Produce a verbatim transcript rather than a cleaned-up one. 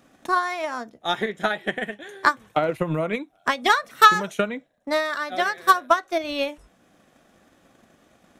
tired. Are you tired? Uh, tired from running? I don't have... Too much running? No, I don't okay. have battery.